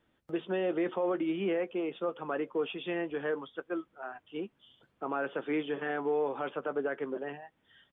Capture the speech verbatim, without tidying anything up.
इसमें way forward यही है कि इस वक्त हमारी कोशिशें जो है मुस्तकिल थी। हमारे सफ़ीर जो हैं वो हर सतह पे जाके मिले हैं,